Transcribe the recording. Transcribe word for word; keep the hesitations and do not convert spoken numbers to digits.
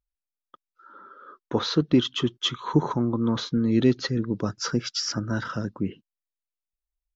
Бусад эрчүүд чиг хөх хонгоноос нь ирээ цээргүй бацахыг ч санаарахаагүй.